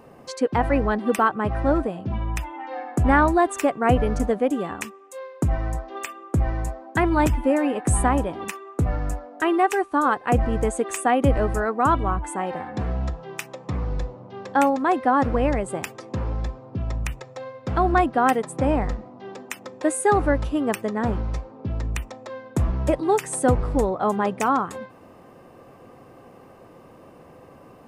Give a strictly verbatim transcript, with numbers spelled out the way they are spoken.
to everyone who bought my clothing. Now let's get right into the video. I'm like very excited. I never thought I'd be this excited over a Roblox item. Oh my god, where is it? Oh my god, it's there. The Silver King of the Night. It looks so cool, oh my god.